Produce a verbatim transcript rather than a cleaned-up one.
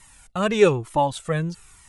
Adieu, false friends.